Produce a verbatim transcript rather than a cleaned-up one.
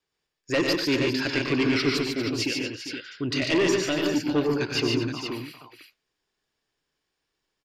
Selbstredend hat der Kollege Schulze provoziert, und Herr Elles greift die Provokation auf.